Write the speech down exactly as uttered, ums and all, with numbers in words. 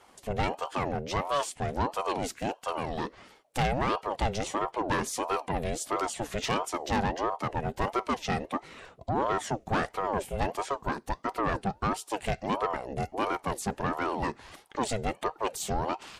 studenti che hanno già visto i voti degli iscritti nella tema e i punteggi sono più bassi del previsto, le sufficienze già raggiunte per il trenta per cento, uno su quattro, uno studente su quattro ha trovato ostiche le domande delle terze prove, il cosiddetto quizzone,